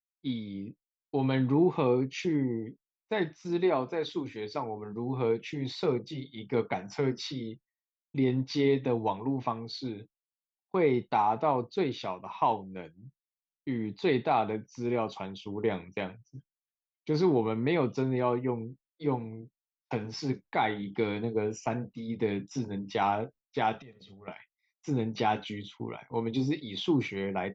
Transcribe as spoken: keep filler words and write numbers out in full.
以我们如何去在资料在数学上，我们如何去设计一个感测器连接的网络方式，会达到最小的耗能与最大的资料传输量，这样子。就是我们没有真的要用用程式盖一个那个 三 D 的智能家家电出来，智能家居出来，我们就是以数学来